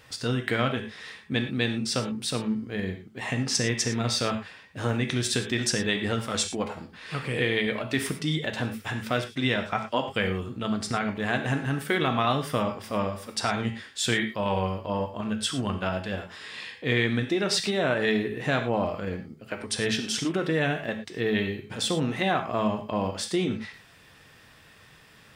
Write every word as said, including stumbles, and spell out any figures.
stadig gør det. Men, men som, som øh, han sagde til mig, så havde han ikke lyst til at deltage i dag. Vi havde faktisk spurgt ham. Okay. Øh, og det er fordi, at han, han faktisk bliver ret oprevet, når man snakker om det. Han, han, han føler meget for, for, for Tange Sø og, og, og naturen, der er der. Øh, men det, der sker øh, her, hvor øh, reportagen slutter, det er, at øh, personen her og, og Sten